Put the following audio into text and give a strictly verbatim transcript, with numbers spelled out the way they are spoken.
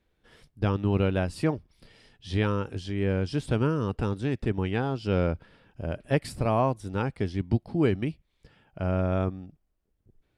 dans nos relations. J'ai, en, j'ai euh, justement entendu un témoignage euh, euh, extraordinaire que j'ai beaucoup aimé. Euh,